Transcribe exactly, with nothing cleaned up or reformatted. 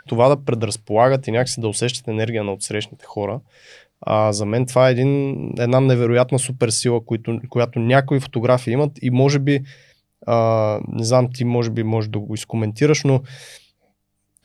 това да предразполагате и някакси да усещате енергия на отсрещните хора. А, за мен това е един, една невероятна суперсила, която, която някои фотографии имат и може би, а, не знам, ти може би може да го изкоментираш, но